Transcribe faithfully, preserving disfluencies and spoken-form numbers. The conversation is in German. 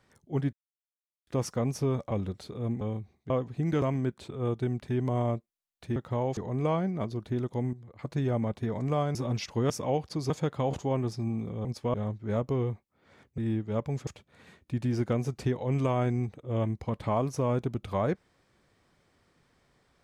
Und die, das Ganze alles ähm, ja, hing dann mit äh, dem Thema Verkauf online, also Telekom hatte ja mal T-Online, also an Ströers auch zusammen verkauft worden, das ist ein, äh, und zwar ja, Werbe, die Werbung, die diese ganze T-Online ähm, Portalseite betreibt.